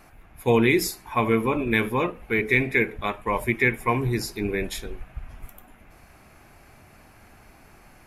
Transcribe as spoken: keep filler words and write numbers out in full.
Foulis, however, never patented or profited from his invention.